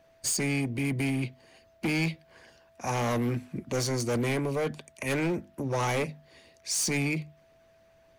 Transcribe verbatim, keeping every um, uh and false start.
C B B P. Um, this is the name of it, N Y C